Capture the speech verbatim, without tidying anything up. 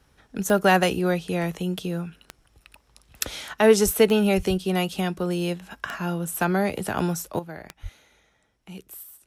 I'm so glad that you were here. Thank you. I was just sitting here thinking, I can't believe how summer is almost over. It's